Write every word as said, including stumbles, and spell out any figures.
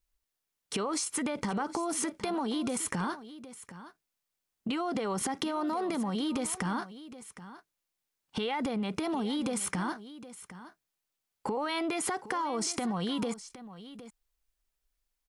教室でタバコを吸ってもいいですか？寮でお酒を飲んでもいいですか？部屋で寝てもいいですか？公園でサッカーをしてもいいですか？